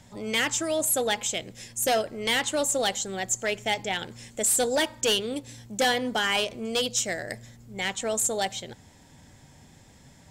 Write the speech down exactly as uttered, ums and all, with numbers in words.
Natural selection. So natural selection, let's break that down. The selecting done by nature. Natural selection.